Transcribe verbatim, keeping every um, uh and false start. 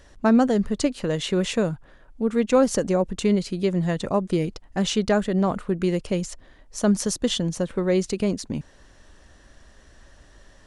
My mother in particular, she was sure, would rejoice at the opportunity given her to obviate, as she doubted not would be the case, some suspicions that were raised against me.